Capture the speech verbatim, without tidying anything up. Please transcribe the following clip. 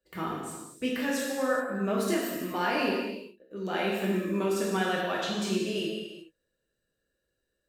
Coms. Because for most of my life and most of my life watching T V,